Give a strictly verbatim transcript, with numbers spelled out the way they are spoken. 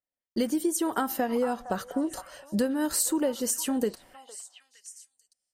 Les divisions inférieures, par contre, demeurent sous la gestion des